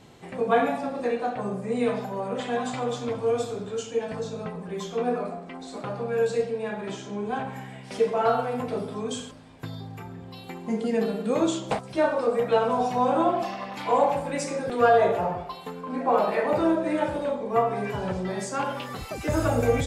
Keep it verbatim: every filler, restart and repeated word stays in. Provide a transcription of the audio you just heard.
Κομπάει με αυτό που αποτελείται από δύο χώρους. Ο ένας χώρος είναι ο χώρος του ντους που είναι αυτός εδώ που βρίσκομαι. Εδώ στο κάτω μέρος έχει μια βρυσούλα και πάνω είναι το ντους. Εκεί είναι το ντους και από το διπλανό χώρο όπου βρίσκεται τουαλέτα. Λοιπόν, εγώ τώρα πήρα αυτό το κουβά που είχα εδώ μέσα και θα τα γεμίσω